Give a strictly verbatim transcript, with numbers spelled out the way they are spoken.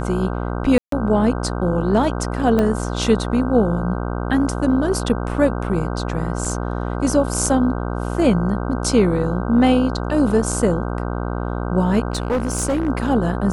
healthy, pure white or light colors should be worn, and the most appropriate dress is of some thin material made over silk, white or the same color as